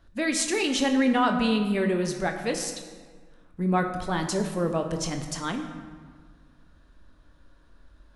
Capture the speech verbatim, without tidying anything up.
Very strange Henry not being here to his breakfast, remarked the planter for about the tenth time.